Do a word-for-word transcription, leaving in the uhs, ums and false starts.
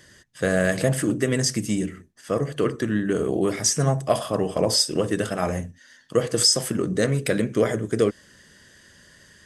فكان في قدامي ناس كتير، فرحت قلت ال... وحسيت ان انا اتاخر وخلاص الوقت دخل عليا. رحت في الصف اللي قدامي كلمت واحد وكده،